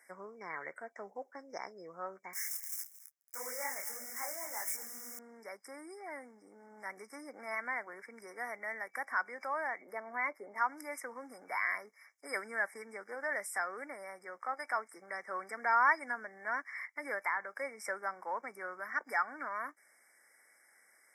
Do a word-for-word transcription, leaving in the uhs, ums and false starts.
theo hướng nào để có thu hút khán giả nhiều hơn ta? Tôi á, là tôi thấy là phim giải trí, nền giải trí Việt Nam á, đặc biệt phim Việt á, nên là kết hợp yếu tố là văn hóa truyền thống với xu hướng hiện đại. Ví dụ như là phim vừa có yếu tố lịch sử nè, vừa có cái câu chuyện đời thường trong đó, cho nên mình nó nó vừa tạo được cái sự gần gũi mà vừa hấp dẫn nữa.